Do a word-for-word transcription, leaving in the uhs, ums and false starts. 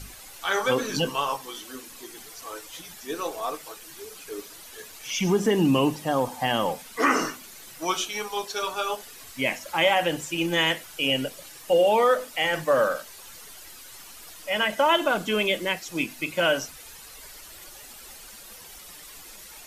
I remember so, his mom was really big at the time. She did a lot of fucking game shows. She was in Motel Hell. Was she in Motel Hell? Yes, I haven't seen that in forever. And I thought about doing it next week because